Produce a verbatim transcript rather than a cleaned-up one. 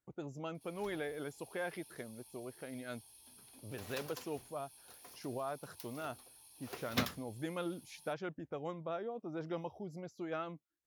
יותר זמן פנוי לשוחח איתכם לצורך העניין. וזה בסוף השורה התחתונה, כי כשאנחנו עובדים על שיטה של פתרון בעיות, אז יש גם אחוז מסוים